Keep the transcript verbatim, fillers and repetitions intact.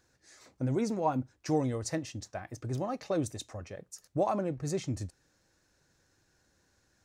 And the reason why I'm drawing your attention to that is because when I close this project, what I'm in a position to do